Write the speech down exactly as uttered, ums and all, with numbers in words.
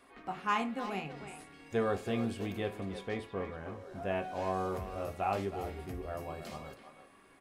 Behind the Wings. There are things we get from the space program that are uh, valuable to our life on Earth.